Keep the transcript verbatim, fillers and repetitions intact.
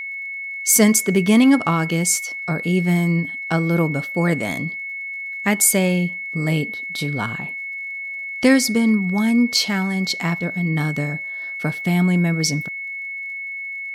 Since the beginning of August, or even a little before then, I'd say late July, there's been one challenge after another for family members and friends.